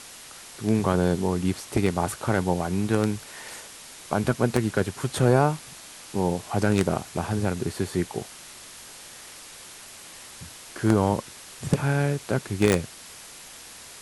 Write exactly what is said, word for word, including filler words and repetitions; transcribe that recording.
누군가는 뭐 립스틱에 마스카라 뭐 완전 반짝반짝이까지 붙여야 뭐 화장이다 나 하는 사람도 있을 수 있고, 그 어 살짝 그게